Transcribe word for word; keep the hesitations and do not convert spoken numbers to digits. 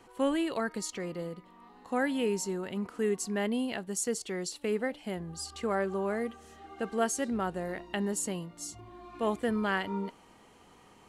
Fully orchestrated, Cor Jesu includes many of the sisters' favorite hymns to our Lord, the Blessed Mother, and the saints, both in Latin